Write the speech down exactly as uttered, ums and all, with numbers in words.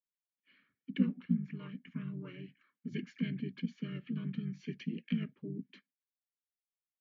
The Docklands Light Railway was extended to serve London City Airport.